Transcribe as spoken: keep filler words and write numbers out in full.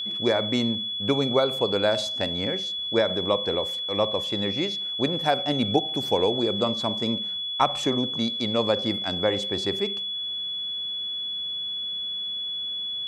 We have been doing well for the last ten years. We have developed a lot, of, a lot of synergies. We didn't have any book to follow. We have done something absolutely innovative and very specific.